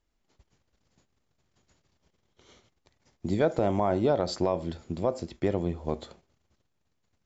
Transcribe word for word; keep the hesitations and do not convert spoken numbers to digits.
девятое мая ярославль двадцать первый год